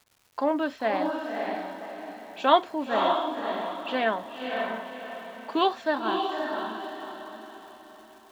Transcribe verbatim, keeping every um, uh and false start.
Combe fer, Jean Prouvaire, géant, Courfeyrac.